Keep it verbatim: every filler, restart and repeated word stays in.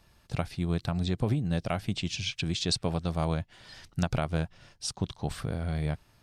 trafiły tam, gdzie powinny trafić i czy rzeczywiście spowodowały naprawę skutków, jak